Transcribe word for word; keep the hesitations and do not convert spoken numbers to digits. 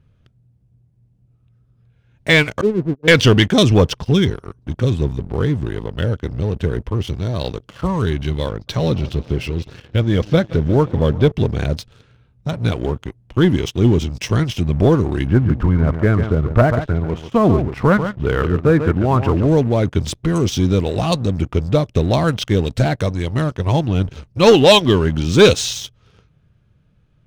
An earnest answer, because what's clear, because of the bravery of American military personnel, the courage of our intelligence officials, and the effective work of our diplomats, that network previously was entrenched in the border region between Afghanistan and Pakistan, was so entrenched there that they could launch a worldwide conspiracy that allowed them to conduct a large-scale attack on the American homeland no longer exists.